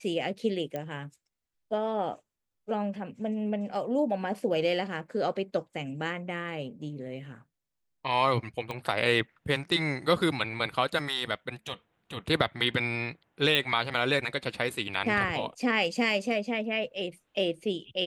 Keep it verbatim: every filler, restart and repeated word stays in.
สีอะคริลิกอะค่ะ ก็ลองทำมันมันเอารูปออกมาสวยเลยละค่ะคือเอาไปตกแต่งบ้านได้ดีเลยค่ะอ๋อผมผมสงสัยไอ้เพนติ้งก็คือเหมือนเหมือนเขาจะมีแบบเป็นจุดจุดที่แบบมีเป็นเลขมาใช่ไหมแล้วเลขนั้นก็จะใช้สีนั้นใช่เฉพาะใช่ใช่ใช่ใช่ใช่เอเอสีเอ